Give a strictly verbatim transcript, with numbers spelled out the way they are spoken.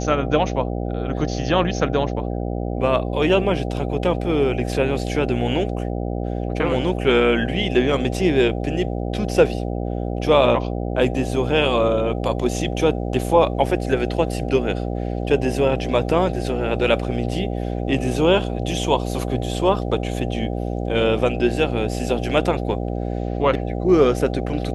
ça le dérange pas. Euh, le quotidien, lui, ça le dérange pas. Bah, regarde, moi, je vais te raconter un peu l'expérience, tu vois, de mon oncle. Okay, ouais. Mon oncle, lui, il a eu un métier pénible toute sa vie. Tu vois, avec des horaires euh, pas possibles. Tu vois, des fois, en fait, il avait trois types d'horaires. Tu as des horaires du matin, des horaires de l'après-midi et des horaires du soir. Sauf que du soir, bah, tu fais du euh, vingt-deux heures, six heures du matin, quoi. Ouais. Et du coup, euh, ça te plombe tout.